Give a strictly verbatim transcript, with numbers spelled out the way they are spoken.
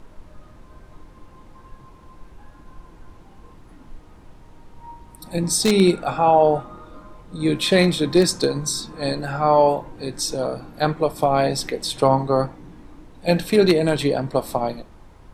and see how you change the distance and how it uh, amplifies, gets stronger, and feel the energy amplifying it.